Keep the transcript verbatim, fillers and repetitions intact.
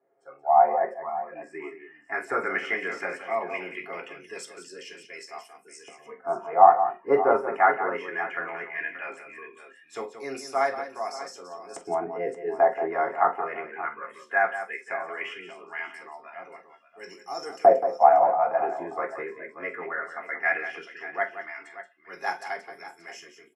So Y, X, Y, Z. And so the machine just says, oh, we need to go to this position based off of the position we currently are. It does the calculation internally, and it does the move. So inside the processor on this one, it is actually uh, calculating the number of steps, the acceleration, the ramps, and all that other one. Where the other type of file uh, that is used, like say, like MakerWare and stuff like that, is just direct command, where that type of information